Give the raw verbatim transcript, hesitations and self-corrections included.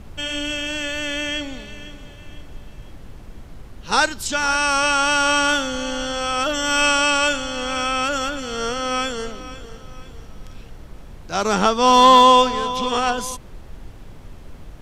هرچند در هوای تو هست